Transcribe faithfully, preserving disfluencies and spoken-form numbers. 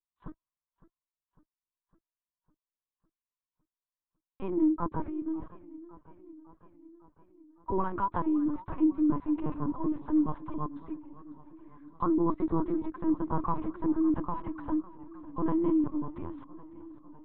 Ennen Katariinaa. Kuulen Katariinasta ensimmäisen kerran ollessani vasta lapsi. On vuosi tuhatyhdeksänsataakahdeksankymmentäkahdeksan. Olen neljävuotias.